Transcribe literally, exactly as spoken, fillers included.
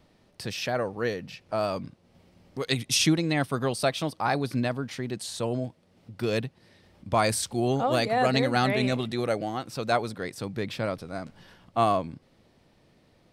to Shadow Ridge, um, shooting there for girls sectionals, I was never treated so good by a school, oh, like yeah, running around, great. being able to do what I want. So that was great. So big shout out to them. Um,